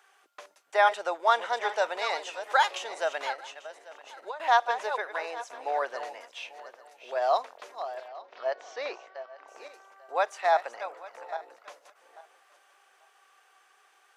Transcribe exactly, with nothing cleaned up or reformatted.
down to the one hundredth of an inch, fractions of an inch, what happens if it rains more than an inch? Well, let's see. What's happening?